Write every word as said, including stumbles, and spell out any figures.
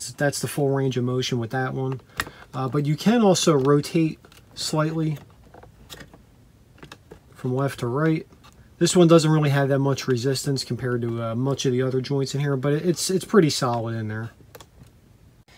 That's the full range of motion with that one. Uh, but you can also rotate slightly from left to right. This one doesn't really have that much resistance compared to uh, much of the other joints in here, but it's it's pretty solid in there.